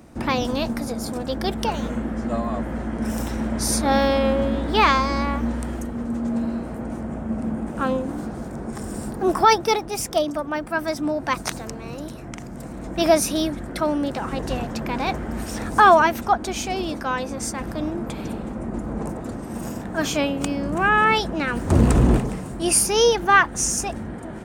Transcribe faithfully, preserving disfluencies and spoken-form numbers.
playing it because it's a really good game. So yeah, I'm I'm quite good at this game, but my brother's more better than me because he told me that I did to get it. Oh, I forgot to show you guys a second. I'll show you right now. You see that six